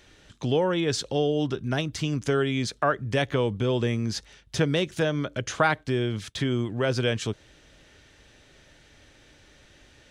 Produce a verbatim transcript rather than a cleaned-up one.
glorious old nineteen thirties Art Deco buildings to make them attractive to residential.